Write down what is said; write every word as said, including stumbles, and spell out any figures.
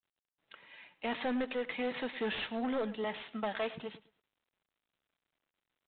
Er vermittelt Hilfe für Schwule und Lesben bei rechtlich